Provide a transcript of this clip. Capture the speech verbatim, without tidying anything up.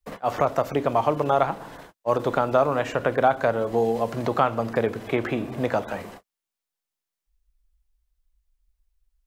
अफरा तफरी का माहौल बना रहा और दुकानदारों ने शटर गिराकर वो अपनी दुकान बंद करके भी निकल गए।